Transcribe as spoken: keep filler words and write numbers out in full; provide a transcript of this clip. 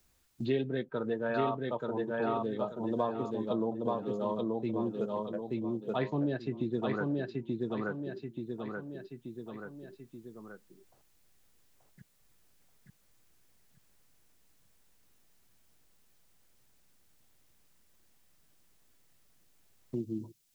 Jail break कर देगा, jail break कर देगा, या देगा मतलब आपके फोन का लॉक दबा देगा, लॉक यूज करेगा। आईफोन में ऐसी चीजें आईफोन में ऐसी चीजें कम रहती है, ऐसी चीजें कम रहती है, ऐसी चीजें कम रहती है, ऐसी चीजें कम रहती है। हम्म हम्म।